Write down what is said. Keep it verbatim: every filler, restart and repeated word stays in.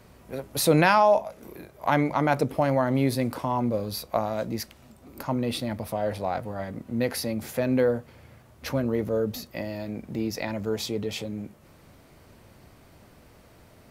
So now I'm, I'm at the point where I'm using combos, uh, these combination amplifiers live, where I'm mixing Fender twin reverbs and these anniversary edition